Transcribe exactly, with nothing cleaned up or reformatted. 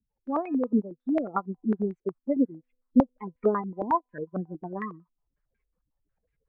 Warren didn't even hear of his evening's festivities, just as Brian Walford wasn't allowed.